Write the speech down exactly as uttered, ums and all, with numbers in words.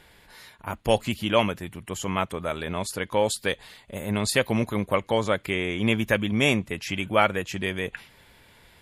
a pochi chilometri tutto sommato dalle nostre coste, e non sia comunque un qualcosa che inevitabilmente ci riguarda e ci deve